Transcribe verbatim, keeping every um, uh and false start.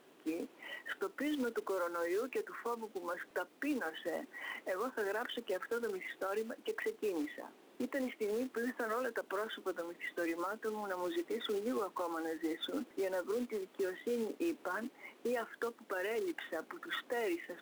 στο πείσμα του κορονοϊού και του φόβου που μας ταπείνωσε, εγώ θα γράψω και αυτό το μυθιστόρημα και ξεκίνησα. Ήταν η στιγμή που ήρθαν όλα τα πρόσωπα των μυθιστορημάτων μου να μου ζητήσουν λίγο ακόμα να ζήσουν για να βρουν τη δικαιοσύνη, είπαν, ή αυτό που παρέλειψα, που τους στέρισα